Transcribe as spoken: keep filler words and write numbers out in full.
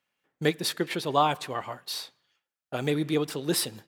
Make the scriptures alive to our hearts. Uh, may we be able to listen